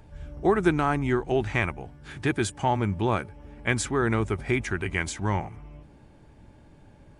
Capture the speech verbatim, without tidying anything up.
Order the nine-year-old Hannibal dip his palm in blood and swear an oath of hatred against Rome.